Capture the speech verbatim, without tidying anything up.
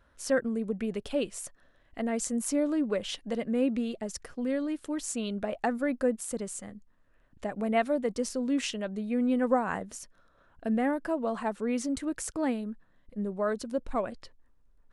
certainly would be the case, and I sincerely wish that it may be as clearly foreseen by every good citizen that whenever the dissolution of the Union arrives, America will have reason to exclaim, in the words of the poet,